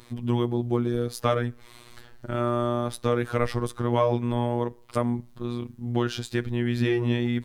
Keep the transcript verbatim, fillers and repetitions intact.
другой был более старый. Старый хорошо раскрывал, но там в большей степени везения и